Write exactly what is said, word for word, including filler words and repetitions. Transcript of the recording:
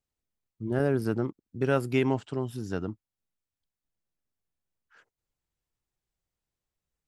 Neler izledim? Biraz Game of Thrones izledim.